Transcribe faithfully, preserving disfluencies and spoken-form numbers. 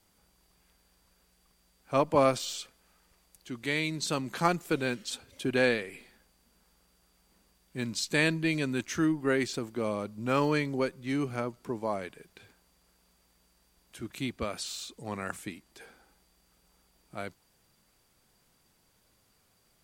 Help us to gain some confidence today in standing in the true grace of God, knowing what you have provided to keep us on our feet. I